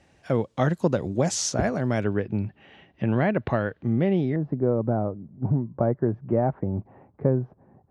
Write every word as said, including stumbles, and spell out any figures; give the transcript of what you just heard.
an article that Wes Seiler might have written in Ride Apart many years ago about bikers gaffing, because